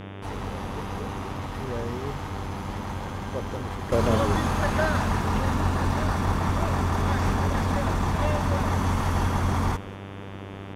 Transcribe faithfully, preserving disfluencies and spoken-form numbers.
E aí, botando ficar na rua.